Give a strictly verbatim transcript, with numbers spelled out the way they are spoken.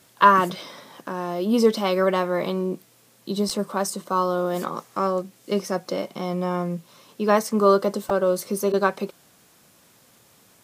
add a user tag or whatever, and you just request a follow, and I'll, I'll accept it. And um, you guys can go look at the photos because they got picked